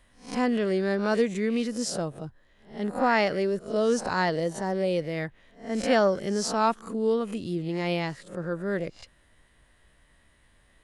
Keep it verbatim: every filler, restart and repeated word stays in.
Tenderly my mother drew me to the sofa, and quietly, with closed eyelids, I lay there, until, in the soft cool of the evening, I asked for her verdict.